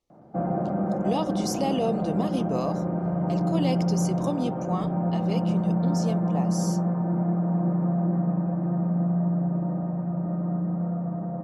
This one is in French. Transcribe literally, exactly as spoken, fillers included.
Lors du slalom de Maribor, elle collecte ses premiers points avec une onzième place.